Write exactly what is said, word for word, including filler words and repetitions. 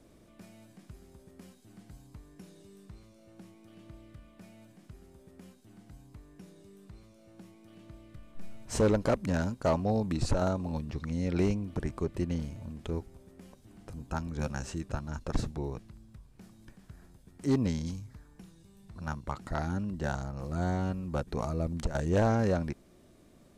Selengkapnya kamu bisa mengunjungi link berikut ini untuk tentang zonasi tanah tersebut. Ini menampakkan jalan Batu Alam Jaya yang di